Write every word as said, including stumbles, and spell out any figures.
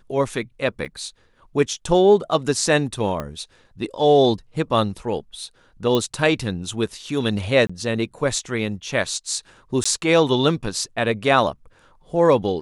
Orphic epics, which told of the centaurs, the old hippanthropes, those titans with human heads and equestrian chests who scaled Olympus at a gallop, horrible